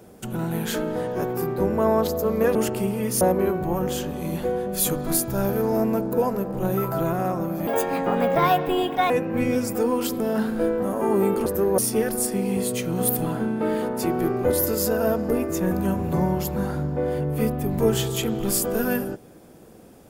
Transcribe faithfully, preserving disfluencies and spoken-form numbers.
Лишь, а ты думала, что межушки есть сами больше, и все поставила на кон и проиграла. Ведь он играет и играет бездушно, но у игры в сердце есть чувство. Тебе просто забыть о нем нужно, ведь ты больше, чем простая.